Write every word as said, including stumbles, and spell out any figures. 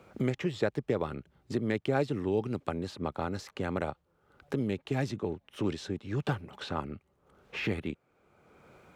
مےٚ چھ زیتہٕ پیوان ز مےٚ کیٛاز لوگ نہٕ پننس مکانس کیمرا تہٕ مےٚ کیٛاز گوٚو ژُورِ سۭتۍ یوٗتاہ نقصان؟ شہری